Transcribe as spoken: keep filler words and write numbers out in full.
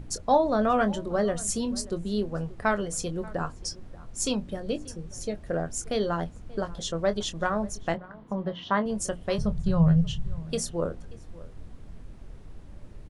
All an orange dweller seems to be when carelessly looked at. Simply a little, circular, scale-like, blackish or reddish-brown speck on the shining surface of the orange. His word.